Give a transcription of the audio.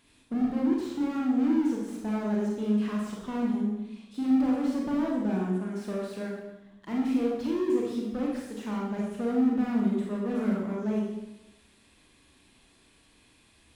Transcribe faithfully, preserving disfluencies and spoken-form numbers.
When the bewitched man learns of the spell that is being cast upon him, he endeavors to buy the bone from the sorcerer, and if he obtains it, he breaks the charm by throwing the bone into a river or lake.